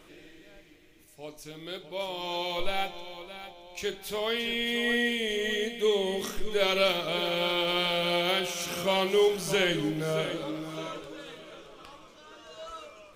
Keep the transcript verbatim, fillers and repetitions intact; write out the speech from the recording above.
فاطمه بالد که توی دخترش خانم زینب